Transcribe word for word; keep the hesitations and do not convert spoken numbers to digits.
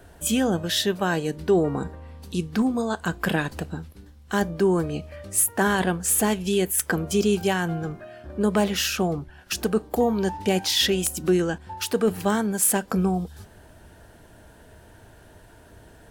Сидела, вышивая дома, и думала о Кратово. О доме, старом, советском, деревянном, но большом, чтобы комнат пять-шесть было, чтобы ванна с окном.